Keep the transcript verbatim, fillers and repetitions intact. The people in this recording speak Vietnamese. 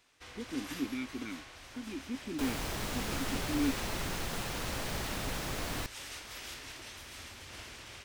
Quyết lần thứ mười ba của Đảng, các nghị quyết chuyên đề, các văn bản trung ương.